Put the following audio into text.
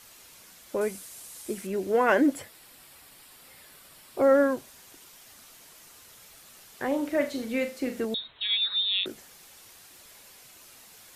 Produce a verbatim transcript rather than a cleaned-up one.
or if you want, or I encourage you to do